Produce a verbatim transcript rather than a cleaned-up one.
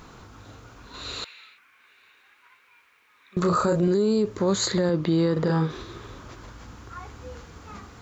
выходные после обеда